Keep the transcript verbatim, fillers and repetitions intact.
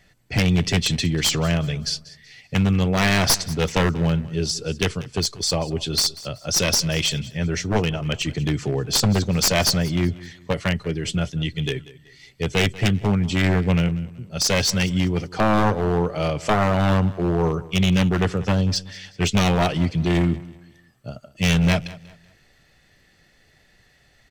paying attention to your surroundings. And then the last, the third one, is a different physical assault, which is uh, assassination. And there's really not much you can do for it. If somebody's going to assassinate you, quite frankly, there's nothing you can do. If they've pinpointed you, they're going to assassinate you with a car or a firearm or any number of different things, there's not a lot you can do. Uh, and that